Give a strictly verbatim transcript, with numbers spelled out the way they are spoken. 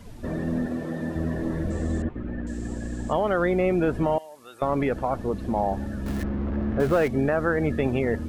I want to rename this mall the Zombie Apocalypse Mall. There's like never anything here.